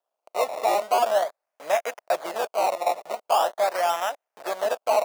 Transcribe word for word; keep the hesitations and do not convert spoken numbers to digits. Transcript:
ਇਹ ਸ਼ਾਨਦਾਰ ਹੈ। ਮੈਂ ਇੱਕ ਅਜਿਹੇ ਕਾਰਨਾਮੇ ਦੀ ਭਾਲ ਕਰ ਰਿਹਾ ਹਾਂ ਜੋ ਮੇਰੇ ਤੌਰ